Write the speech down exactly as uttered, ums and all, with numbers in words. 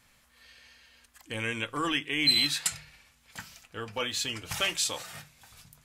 And in the early eighties, everybody seemed to think so.